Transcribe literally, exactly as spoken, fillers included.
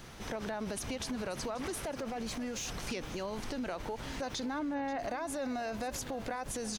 Program Bezpieczny Wrocław wystartowaliśmy już w kwietniu w tym roku. Zaczynamy razem we współpracy z